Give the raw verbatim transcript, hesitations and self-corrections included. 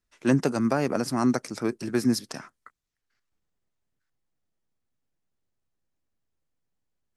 اللي انت جنبها يبقى لازم عندك ال- البيزنس بتاعك.